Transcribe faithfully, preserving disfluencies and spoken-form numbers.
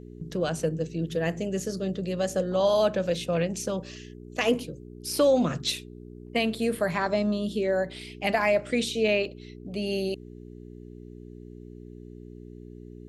to us in the future. I think this is going to give us a lot of assurance. So thank you so much. Thank you for having me here. And I appreciate the